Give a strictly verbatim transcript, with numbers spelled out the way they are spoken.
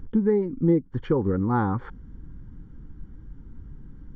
Do they make the children laugh?